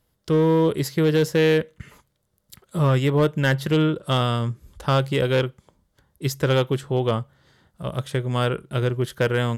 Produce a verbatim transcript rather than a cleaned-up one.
तो इसकी वजह से ये बहुत नेचुरल था कि अगर इस तरह का कुछ होगा, अक्षय कुमार अगर कुछ कर रहे होंगे